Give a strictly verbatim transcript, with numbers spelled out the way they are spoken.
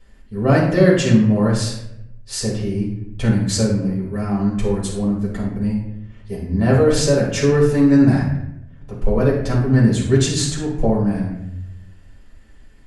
"You're right there, Jim Morris," said he, turning suddenly round towards one of the company. "You never said a truer thing than that. The poetic temperament is riches to a poor man."